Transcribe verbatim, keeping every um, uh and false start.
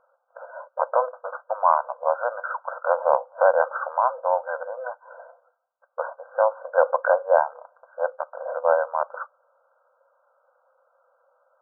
Потомственных тумана, блаженный Шукр сказал: царь Аншуман долгое время посвящал себя покаянию, тщетно призывая матушку